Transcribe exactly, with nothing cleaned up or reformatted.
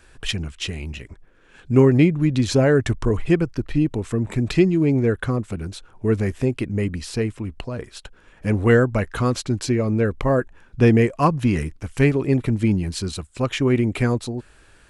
option of changing, nor need we desire to prohibit the people from continuing their confidence where they think it may be safely placed, and where, by constancy on their part, they may obviate the fatal inconveniences of fluctuating counsel